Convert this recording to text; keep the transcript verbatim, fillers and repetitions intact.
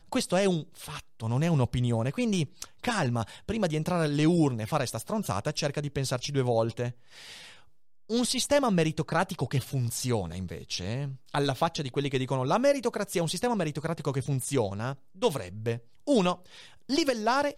Questo è un fatto, non è un'opinione. Quindi calma, prima di entrare alle urne e fare sta stronzata, cerca di pensarci due volte. Un sistema meritocratico che funziona, invece, alla faccia di quelli che dicono la meritocrazia, un sistema meritocratico che funziona, dovrebbe, uno, livellare